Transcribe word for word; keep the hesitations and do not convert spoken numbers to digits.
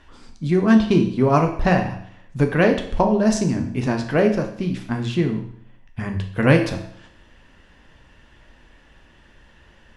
You and he, you are a pair. The great Paul Lessingham is as great a thief as you, and greater.